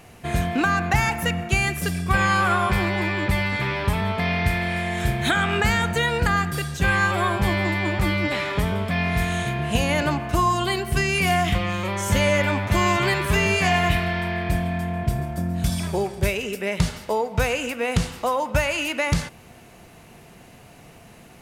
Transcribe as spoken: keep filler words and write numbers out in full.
My back's against the ground. I'm melting like the drowned. And I'm pulling for you. Said I'm pulling for you. Oh baby, oh baby, oh baby.